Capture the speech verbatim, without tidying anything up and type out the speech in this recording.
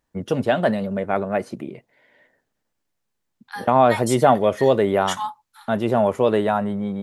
你挣钱肯定就没法跟外企比。然后还就像我说的一样啊，就像我说的一样，你你